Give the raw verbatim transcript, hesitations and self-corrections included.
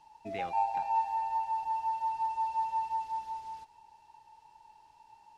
되었다.